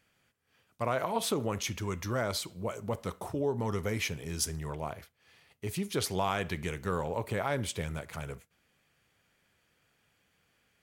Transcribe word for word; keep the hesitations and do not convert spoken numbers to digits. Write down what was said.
But I also want you to address what, what the core motivation is in your life. If you've just lied to get a girl, okay, I understand that kind of